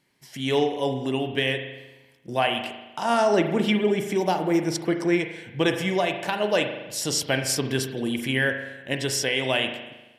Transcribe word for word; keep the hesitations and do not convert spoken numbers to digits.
feel a little bit like, ah, uh, like, would he really feel that way this quickly? But if you, like, kind of, like, suspend some disbelief here and just say, like,